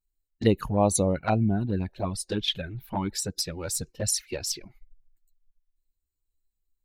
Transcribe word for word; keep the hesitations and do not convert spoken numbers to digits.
Les croiseurs allemands de la classe Deutschland font exception à cette classification.